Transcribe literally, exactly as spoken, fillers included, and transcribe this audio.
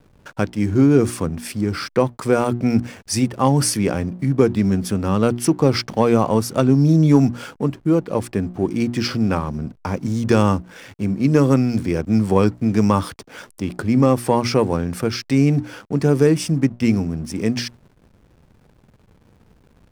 hat die Höhe von vier Stockwerken, sieht aus wie ein überdimensionaler Zuckerstreuer aus Aluminium und hört auf den poetischen Namen AIDA. Im Inneren werden Wolken gemacht. Die Klimaforscher wollen verstehen, unter welchen Bedingungen sie entstehen.